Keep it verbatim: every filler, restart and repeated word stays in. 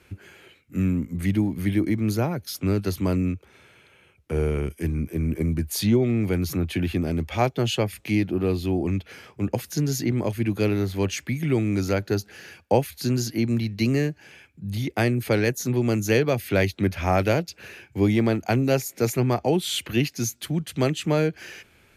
Wie du, wie du eben sagst, ne, dass man äh, in, in, in Beziehungen, wenn es natürlich in eine Partnerschaft geht oder so, und, und oft sind es eben auch, wie du gerade das Wort Spiegelungen gesagt hast, oft sind es eben die Dinge, die einen verletzen, wo man selber vielleicht mit hadert, wo jemand anders das nochmal ausspricht. Das tut manchmal